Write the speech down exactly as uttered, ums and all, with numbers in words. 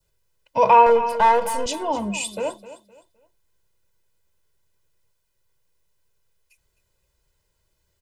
O alt, altıncı mı olmuştu?